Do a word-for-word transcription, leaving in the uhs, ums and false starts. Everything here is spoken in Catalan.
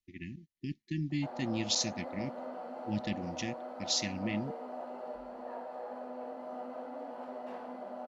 Negre pot també tenyir-se de groc o ataronjat parcialment